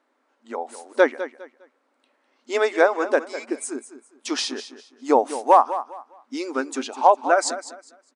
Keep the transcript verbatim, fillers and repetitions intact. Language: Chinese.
有福的人。因为原文的第一个字就是有福啊，英文就是 how blessed。